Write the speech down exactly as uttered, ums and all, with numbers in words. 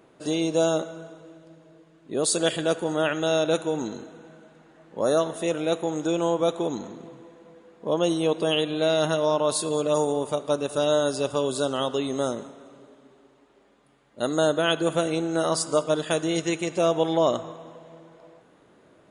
مزيدا يصلح لكم أعمالكم ويغفر لكم ذنوبكم ومن يطع الله ورسوله فقد فاز فوزا عظيما. أما بعد، فإن أصدق الحديث كتاب الله